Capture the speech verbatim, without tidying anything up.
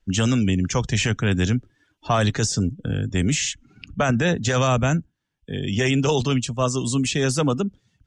Canım benim, çok teşekkür ederim. Harikasın e, demiş. Ben de cevaben e, yayında olduğum için fazla uzun bir şey yazamadım.